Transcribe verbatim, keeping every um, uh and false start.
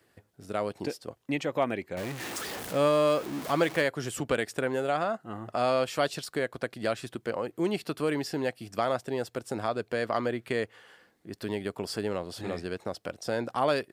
zdravotníctvo. To, niečo ako Amerika, hej? Uh, Amerika je akože super extrémne drahá. Uh, Švajčiarsko je ako taký ďalší stupeň. U nich to tvorí, myslím, nejakých dvanásť až trinásť percent há dé pé. V Amerike je to niekde okolo sedemnásť, osemnásť, devätnásť percent. Ale